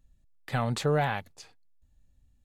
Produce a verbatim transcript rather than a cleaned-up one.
counteract,